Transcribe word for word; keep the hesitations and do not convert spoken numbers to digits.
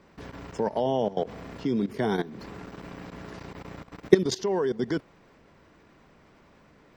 for all humankind. In the story of the Good